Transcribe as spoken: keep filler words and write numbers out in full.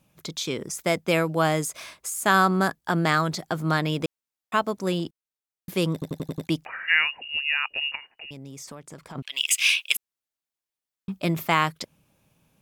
to choose, that there was some amount of money that probably giving in these sorts of companies. In fact,